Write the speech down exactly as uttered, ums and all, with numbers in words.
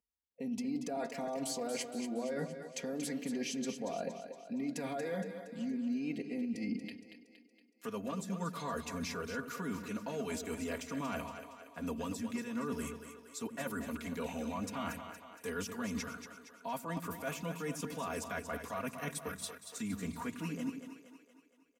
Indeed.com slash Blue Wire. Terms and conditions apply. Need to hire? You need Indeed. For the ones who work hard to ensure their crew can always go the extra mile, and the ones who get in early so everyone can go home on time, there's Grainger, offering professional-grade supplies backed by product experts so you can quickly and